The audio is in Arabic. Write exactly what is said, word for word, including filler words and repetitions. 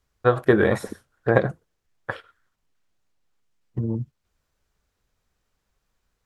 طب كده يعني. مم.